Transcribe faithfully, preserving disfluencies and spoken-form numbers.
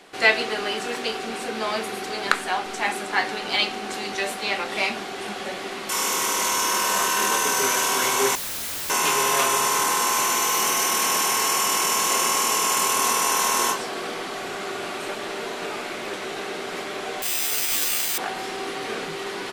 Debbie the laser's making some noise, is doing a self-test, it's not doing anything to you just yet, okay? Okay.